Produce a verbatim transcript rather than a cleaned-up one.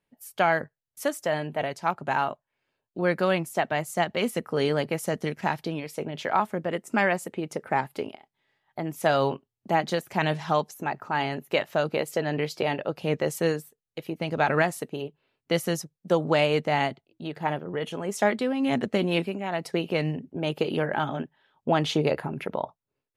START system that I talk about, we're going step by step, basically, like I said, through crafting your signature offer, but it's my recipe to crafting it. And so that just kind of helps my clients get focused and understand, okay, this is, if you think about a recipe, this is the way that you kind of originally start doing it, but then you can kind of tweak and make it your own once you get comfortable.